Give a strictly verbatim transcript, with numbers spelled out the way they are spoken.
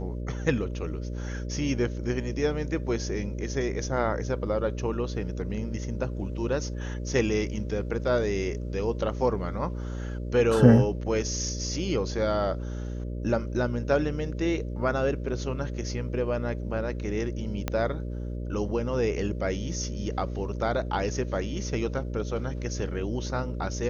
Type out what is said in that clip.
Los cholos. Sí, def- definitivamente, pues en ese, esa, esa palabra cholos en también en distintas culturas se le interpreta de, de otra forma, ¿no? Sí, Pero pues sí, o sea, lam- lamentablemente van a haber personas que siempre van a, van a querer imitar lo bueno del país y aportar a ese país, y hay otras personas que se rehúsan a hacer